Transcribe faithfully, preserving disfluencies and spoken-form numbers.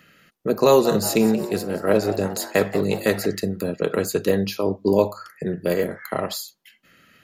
The closing scene is the residents happily exiting the residential block in their cars.